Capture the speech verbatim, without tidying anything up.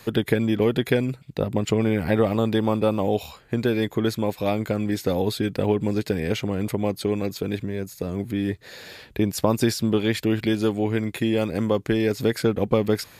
Leute kennen, die Leute kennen. Da hat man schon den einen oder anderen, den man dann auch hinter den Kulissen mal fragen kann, wie es da aussieht. Da holt man sich dann eher schon mal Informationen, als wenn ich mir jetzt da irgendwie den zwanzigsten Bericht durchlese, wohin Kylian Mbappé jetzt wechselt, ob er wechselt